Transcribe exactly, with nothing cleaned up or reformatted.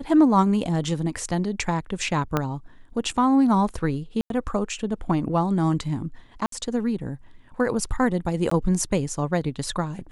him along the edge of an extended tract of chaparral, which, following all three, he had approached at a point well known to him, as to the reader, where it was parted by the open space already described.